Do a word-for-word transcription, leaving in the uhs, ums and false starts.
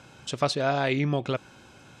σε φάση «Α, είμαι ο κλα...»